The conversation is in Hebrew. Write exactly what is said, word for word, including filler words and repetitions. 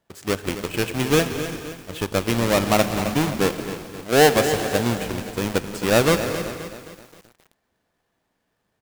תצליח להתאושש מזה, אז שתבינו על מה אנחנו עומדים, ורוב השחקנים שנמצאים בתציעה הזאת